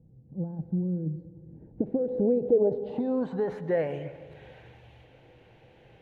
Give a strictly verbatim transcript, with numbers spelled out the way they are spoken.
Last words. The first week it was choose this day.